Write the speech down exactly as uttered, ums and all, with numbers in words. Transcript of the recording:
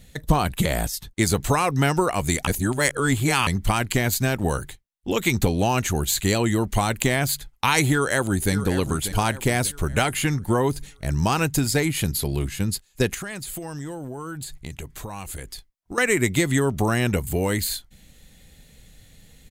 Podcast is a proud member of the Podcast Network. Looking to launch or scale your podcast? I Hear Everything Hear delivers everything, podcast everything, production, everything. growth, and monetization solutions that transform your words into profit. Ready to give your brand a voice?